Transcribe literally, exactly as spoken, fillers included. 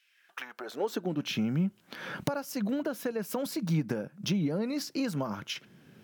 Clippers no segundo time, para a segunda seleção seguida de Giannis e Smart.